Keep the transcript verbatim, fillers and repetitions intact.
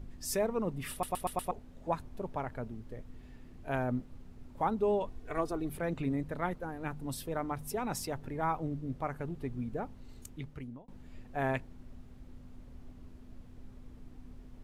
servono di fa fa fa fa quattro paracadute. Um, quando Rosalind Franklin entrerà in atmosfera marziana si aprirà un, un paracadute guida, il primo, eh,